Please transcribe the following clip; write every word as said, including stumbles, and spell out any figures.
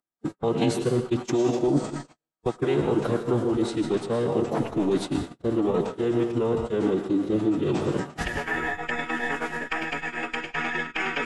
और इस तरह के चोर को पकड़े और घटना होने से बचाए और खुद को बचे। धन्यवाद। जय मिथिला, जय मैथिल, जय हिंद, जय भारत।